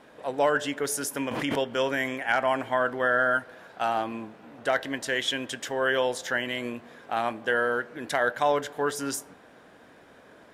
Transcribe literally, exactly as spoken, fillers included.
A large ecosystem of people building add-on hardware, um, documentation, tutorials, training, um, their entire college courses